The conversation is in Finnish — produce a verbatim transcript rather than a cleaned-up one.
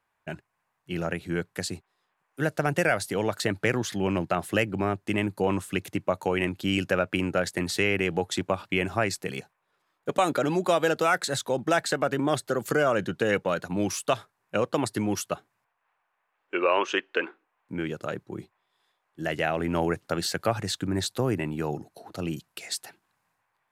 Ilari hyökkäsi. Yllättävän terävästi ollakseen perusluonnoltaan flegmaattinen, konfliktipakoinen, kiiltävä pintaisten C D-boksipahvien haistelija. Ja pankannut mukaan vielä tuo X S K Black Sabbathin Master of Reality-teepaita. Musta. Ehdottomasti musta. Hyvä on sitten, myyjä taipui. Läjä oli noudettavissa kahdeskymmenestoinen joulukuuta liikkeestä.